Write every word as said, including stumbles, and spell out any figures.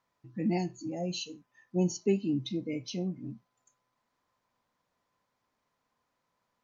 pronunciation when speaking to their children.